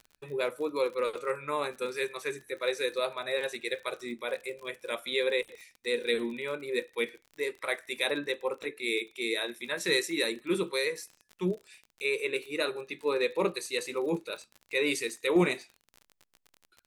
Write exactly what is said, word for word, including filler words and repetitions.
jugar fútbol, pero otros no. Entonces no sé si te parece de todas maneras, si quieres participar en nuestra fiebre de reunión y después de practicar el deporte que, que al final se decida. Incluso puedes tú eh, elegir algún tipo de deporte si así lo gustas. ¿Qué dices? ¿Te unes?